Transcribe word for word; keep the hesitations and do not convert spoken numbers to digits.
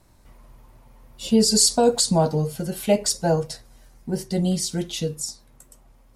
She is a spokesmodel for the Flex Belt with Denise Richards.